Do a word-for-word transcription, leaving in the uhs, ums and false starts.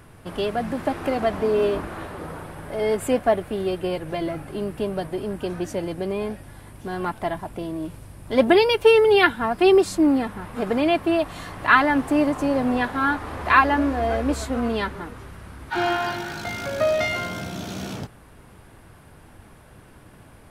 كي بده فكرة بدي سافر فيه غير بلد، يمكن بده يمكن بيش لبنان ما ما بطريقة تانية. لبنان في منيحة في مش منيحة، لبنان في عالم كتير كتير منيحة، عالم مش منيحة.